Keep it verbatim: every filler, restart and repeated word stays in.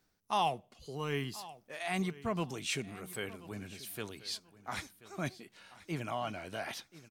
Oh, please. Oh, and you probably shouldn't refer to the women as fillies. Even I know that.